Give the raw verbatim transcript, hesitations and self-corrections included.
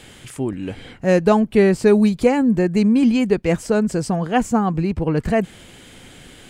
Foule. Euh, donc, euh, ce week-end, des milliers de personnes se sont rassemblées pour le trade